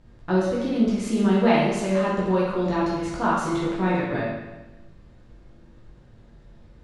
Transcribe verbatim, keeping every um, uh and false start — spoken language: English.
I was beginning to see my way, so had the boy called out of his class into a private room.